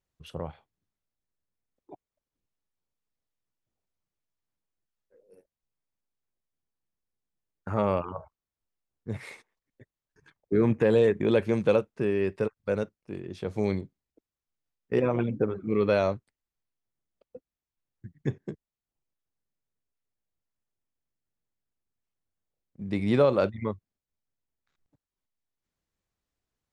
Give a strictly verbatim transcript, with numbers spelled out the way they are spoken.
بصراحة. اه. يوم تلات يقول لك يوم تلات، تلات بنات شافوني. ايه يا عم اللي انت بتقوله ده يا عم؟ دي جديدة ولا قديمة؟